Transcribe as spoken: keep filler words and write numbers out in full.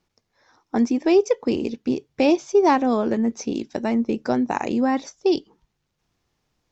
Ond i ddweud y gwir, beth sydd ar ôl yn y tŷ fyddai'n ddigon dda i werthu.